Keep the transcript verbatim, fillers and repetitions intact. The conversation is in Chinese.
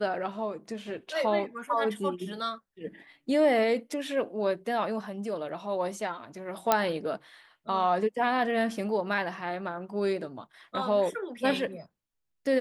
的，然后就是对，超为什么说它超级超值呢？值，因为就是我电脑用很久了，然后我想就是换一个，嗯呃，就加拿大这边苹果卖的还蛮贵的嘛，然嗯，它后是不但是便宜。